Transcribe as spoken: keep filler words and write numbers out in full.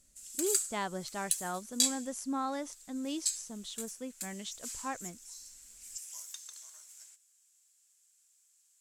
We established ourselves in one of the smallest and least sumptuously furnished apartments.